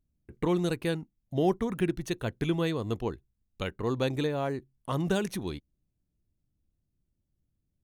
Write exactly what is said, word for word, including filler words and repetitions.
Petrol നിറയ്ക്കാൻ motor ഘടിപ്പിച്ച കട്ടിലുമായി വന്നപ്പോൾ പെട്രോൾ ബങ്കിലെ ആൾ അന്ധാളിച്ചുപോയി.